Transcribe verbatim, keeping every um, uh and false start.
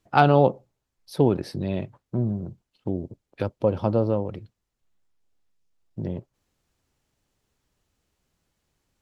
あの、そうですね。うん。そう。やっぱり肌触り。ね。